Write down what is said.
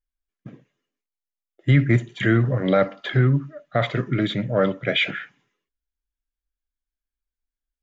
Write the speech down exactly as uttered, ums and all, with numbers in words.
He withdrew on lap two after losing oil pressure.